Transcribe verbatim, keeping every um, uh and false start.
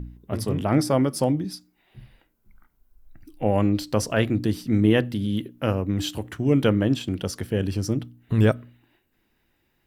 Also mhm. langsame Zombies. Und dass eigentlich mehr die ähm, Strukturen der Menschen das Gefährliche sind. Ja.